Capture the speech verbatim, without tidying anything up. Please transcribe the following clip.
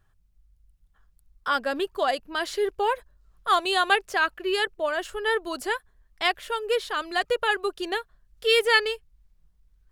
আগামী কয়েক মাসের পর আমি আমার চাকরি আর পড়াশোনার বোঝা একসঙ্গে সামলাতে পারব কিনা কে জানে!